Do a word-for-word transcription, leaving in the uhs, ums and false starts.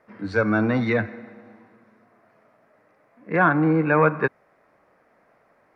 زمنية، يعني لو